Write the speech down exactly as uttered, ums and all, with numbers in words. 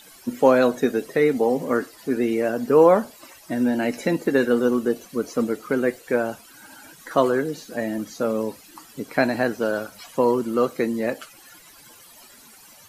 foil to the table or to the uh, door, and then I tinted it a little bit with some acrylic uh, colors, and so it kind of has a faux look, and yet